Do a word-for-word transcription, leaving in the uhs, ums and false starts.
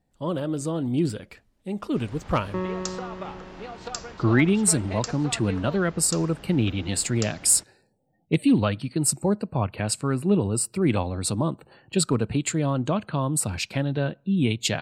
on Amazon Music, included with Prime. Greetings and welcome to another episode of Canadian History X. If you like, you can support the podcast for as little as three dollars a month. Just go to patreon.com slash Canada EHX.